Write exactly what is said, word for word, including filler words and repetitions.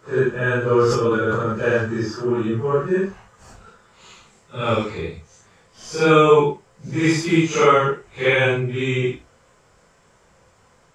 and also the content is fully imported. Okay, so this feature can be